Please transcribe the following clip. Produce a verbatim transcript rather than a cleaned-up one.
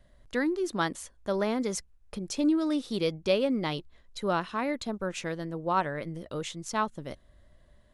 During these months, the land is continually heated day and night to a higher temperature than the water in the ocean south of it.